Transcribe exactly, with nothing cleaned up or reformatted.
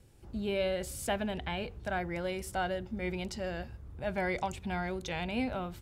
Year seven and eight that I really started moving into a very entrepreneurial journey of